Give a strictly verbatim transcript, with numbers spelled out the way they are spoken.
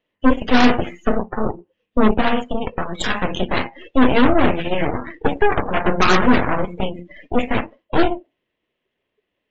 应该比速度一般性而差很之外，有永远没有。It's not about the money or all these things. It's like if